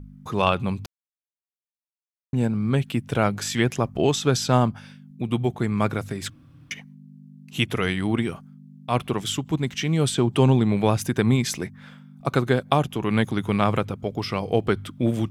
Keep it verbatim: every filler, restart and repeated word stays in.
hladnom njen meki trag svjetla posve sam u dubokoj magratejskoj kući. Hitro je jurio. Arturov suputnik činio se utonulim u vlastite misli, a kad ga je Artur u nekoliko navrata pokušao opet uvući